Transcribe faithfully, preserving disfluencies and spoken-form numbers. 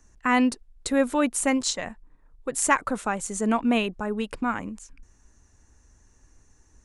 and, to avoid censure, what sacrifices are not made by weak minds?